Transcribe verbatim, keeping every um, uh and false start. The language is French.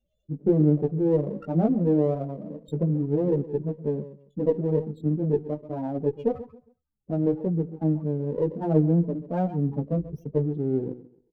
itu yang kedua karena sudah mulai peut-être sudah trouvé l'opportunité de faire ça avec ça. Dans le fait de prendre être à la ligne comme ça, je me rends compte que c'est pas du tout